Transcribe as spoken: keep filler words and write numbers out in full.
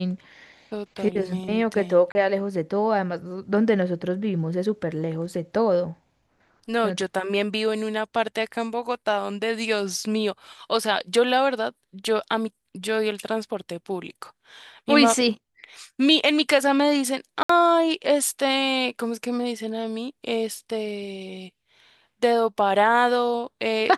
que Dios mío, que Totalmente. todo queda lejos de todo, además do- donde nosotros vivimos es súper lejos de todo. No, No- yo también vivo en una parte acá en Bogotá donde, Dios mío, o sea, yo la verdad, yo a mí, yo odio el transporte público. Mi Uy, ma- sí. mi, en mi casa me dicen, ay, este, ¿cómo es que me dicen a mí? Este, dedo parado, eh,